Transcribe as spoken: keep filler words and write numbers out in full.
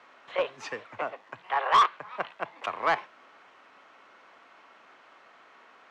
Sì. Sì. Terrà. Terrà.